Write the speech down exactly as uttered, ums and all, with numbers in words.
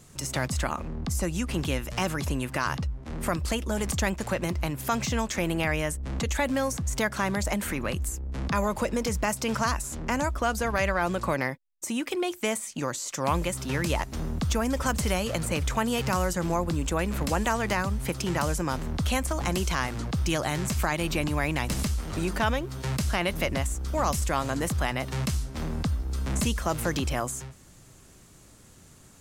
to start strong, so you can give everything you've got. From plate-loaded strength equipment and functional training areas to treadmills, stair climbers, and free weights. Our equipment is best in class, and our clubs are right around the corner, so you can make this your strongest year yet. Join the club today and save twenty-eight dollars or more when you join for one dollar down, fifteen dollars a month. Cancel anytime. Deal ends Friday, January ninth. Are you coming? Planet Fitness. We're all strong on this planet. See club for details.